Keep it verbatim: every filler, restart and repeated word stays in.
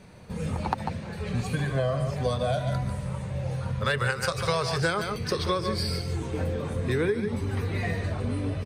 She's spinning around like that. And Abraham, touch glasses now. Touch glasses. You ready?